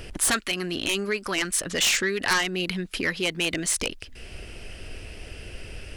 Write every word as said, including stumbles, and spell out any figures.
Something in the angry glance of the shrewd eye made him fear he had made a mistake.